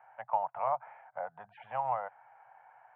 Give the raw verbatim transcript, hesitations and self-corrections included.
un contrat euh, de diffusion... Euh